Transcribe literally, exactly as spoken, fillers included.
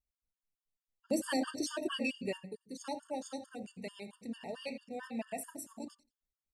بص انا كنت شاطره جدا كنت شاطره شاطره جدا يعني كنت من اوائل بتوع المدرسه بس كنت